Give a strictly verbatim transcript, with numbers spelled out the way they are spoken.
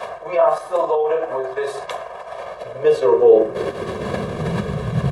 we are still loaded with this miserable